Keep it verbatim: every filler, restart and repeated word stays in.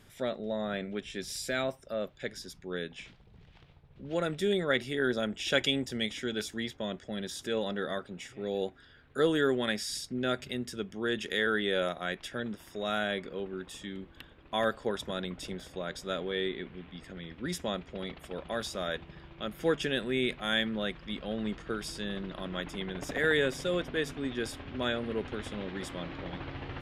front line, which is south of Pegasus Bridge. What I'm doing right here is I'm checking to make sure this respawn point is still under our control. Earlier when I snuck into the bridge area, I turned the flag over to our corresponding team's flag, so that way it would become a respawn point for our side. Unfortunately, I'm like the only person on my team in this area, so it's basically just my own little personal respawn point.